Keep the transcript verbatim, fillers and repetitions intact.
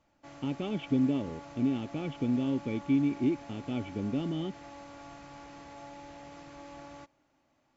આકાશગંગાઓ અને આકાશગંગાઓ પૈકીની એક આકાશગંગામાં